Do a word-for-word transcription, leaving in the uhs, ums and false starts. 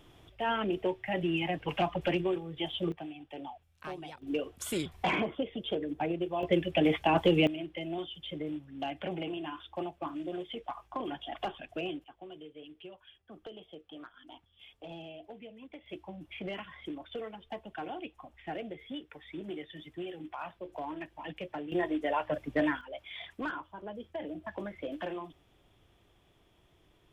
mi tocca dire purtroppo pericolosi assolutamente no. O meglio, sì. eh, se succede un paio di volte in tutta l'estate ovviamente non succede nulla, i problemi nascono quando lo si fa con una certa frequenza, come ad esempio tutte le settimane. Eh, ovviamente se considerassimo solo l'aspetto calorico sarebbe sì possibile sostituire un pasto con qualche pallina di gelato artigianale, ma a far la differenza come sempre non